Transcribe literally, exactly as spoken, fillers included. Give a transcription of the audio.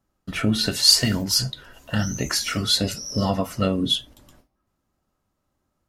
intrusive sills and extrusive lava flows.